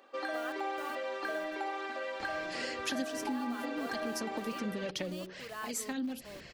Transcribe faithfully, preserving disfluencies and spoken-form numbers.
Przede wszystkim nie mówimy o takim całkowitym wyleczeniu. Alzheimer